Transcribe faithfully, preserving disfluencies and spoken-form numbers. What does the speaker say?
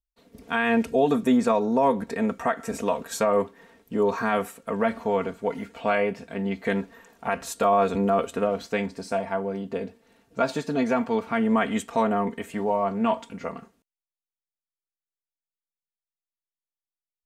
And all of these are logged in the practice log. So you'll have a record of what you've played, and you can add stars and notes to those things to say how well you did. That's just an example of how you might use Polynome if you are not a drummer.